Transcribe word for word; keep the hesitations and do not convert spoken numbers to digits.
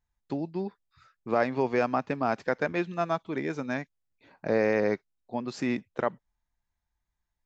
tudo vai envolver a matemática, até mesmo na natureza, né? É, quando se tra